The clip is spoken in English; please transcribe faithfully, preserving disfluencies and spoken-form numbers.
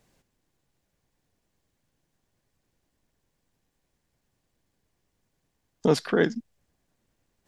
That's crazy.